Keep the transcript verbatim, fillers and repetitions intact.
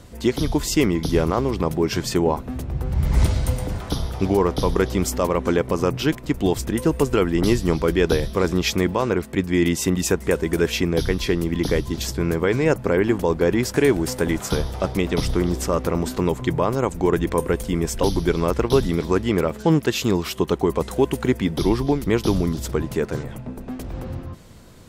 Технику в семьи, где она нужна больше всего. Город-побратим Ставрополя Пазарджик тепло встретил поздравления с Днем Победы. Праздничные баннеры в преддверии семьдесят пятой годовщины окончания Великой Отечественной войны отправили в Болгарию из краевой столицы. Отметим, что инициатором установки баннера в городе-побратиме стал губернатор Владимир Владимиров. Он уточнил, что такой подход укрепит дружбу между муниципалитетами.